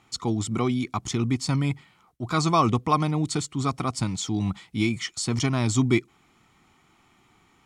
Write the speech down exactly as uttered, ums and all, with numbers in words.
s zbrojí a přilbicemi, ukazoval do plamenů cestu zatracencům, jejichž sevřené zuby